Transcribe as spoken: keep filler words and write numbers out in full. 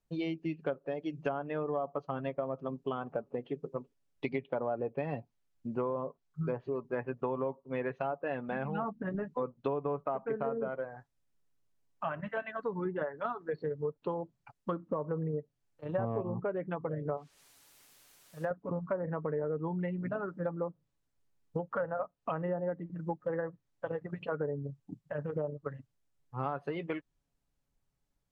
यही चीज करते हैं कि जाने और वापस आने का मतलब प्लान करते हैं कि मतलब टिकट करवा लेते हैं। जो हाँ, जैसे जैसे दो लोग मेरे साथ हैं, मैं हूँ, ना पहले और दो दोस्त तो आपके साथ पहले जा रहे हैं। आने जाने का तो हो ही जाएगा, वैसे वो तो कोई प्रॉब्लम नहीं है। पहले आपको रूम हाँ। का देखना पड़ेगा। पहले आपको रूम का देखना पड़ेगा, अगर रूम नहीं मिला तो फिर हम लोग बुक करना, आने जाने का टिकट बुक करेगा करा के भी क्या करेंगे, ऐसा करना पड़ेगा। हाँ सही, बिल्कुल।